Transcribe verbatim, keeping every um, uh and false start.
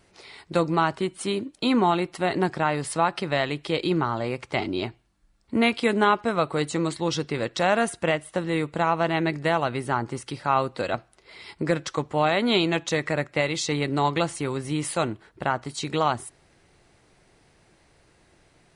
dogmatici i molitve na kraju svake velike i male jektenije. Neki od napeva koje ćemo slušati večeras predstavljaju prava remek dela vizantijskih autora. Grčko pojenje inače karakteriše jednoglasje uz ison, prateći glas.